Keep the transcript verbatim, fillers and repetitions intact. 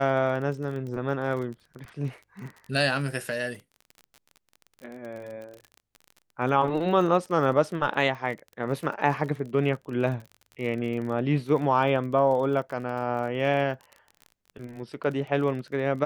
نازلة من زمان قوي، مش عارف ليه. لا يا عم، كانت في عيالي. آه، انا عموما اصلا انا بسمع اي حاجه، يعني بسمع اي حاجه في الدنيا كلها. يعني ماليش ذوق معين بقى واقول لك انا يا الموسيقى دي حلوه، الموسيقى دي ب-